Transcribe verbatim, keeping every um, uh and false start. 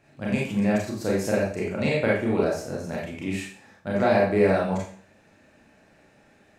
Mert Nicki Minaj cuccait szerették a népek, jó lesz ez nekik is. Meg lehet bé el em most